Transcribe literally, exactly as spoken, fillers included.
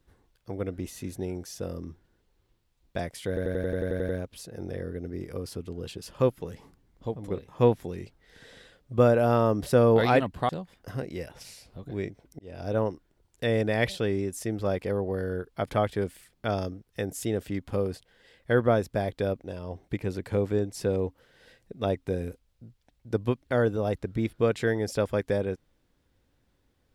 I'm going to be seasoning some backstraps, and they are going to be oh so delicious. Hopefully. Hopefully. Gonna, hopefully. But, um, so Are you going to prop yourself? Uh, yes. Okay. We, yeah, I don't, and actually it seems like everywhere I've talked to, um, and seen a few posts, everybody's backed up now because of COVID. So like the, the, or the, like the beef butchering and stuff like that, it,